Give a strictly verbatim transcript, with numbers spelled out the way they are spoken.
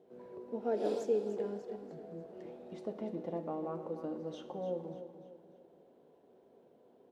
Pohađam sedmi razred. I šta tebi treba ovako za, za školu?